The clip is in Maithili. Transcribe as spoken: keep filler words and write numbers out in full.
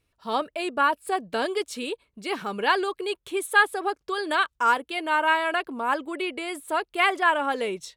हम एहि बातसँ दङ्ग छी जे हमरा लोकनिक खिस्सासभक तुलना आर के नारायणक मालगुडी डेजसँ कयल जा रहल अछि!